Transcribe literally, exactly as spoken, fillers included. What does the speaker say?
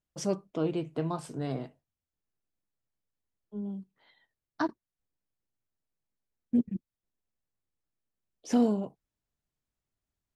そっと入れてますね。うん。あ、うん、そう。